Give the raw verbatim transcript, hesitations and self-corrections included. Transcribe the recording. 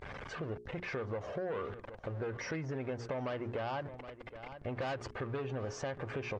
sort of a picture of the horror of their treason against Almighty God and God's provision of a sacrificial